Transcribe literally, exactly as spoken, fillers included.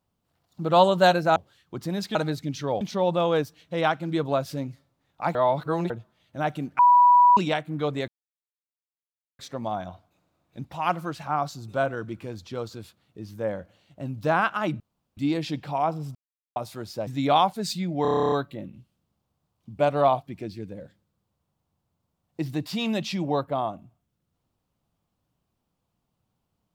But all of that is out. What's in his out of his control. Control, though, is, hey, I can be a blessing. I can all grown and I can, I can go the extra mile. And Potiphar's house is better because Joseph is there. And that idea should cause us to pause for a second. The office you work in, better off because you're there. Is the team that you work on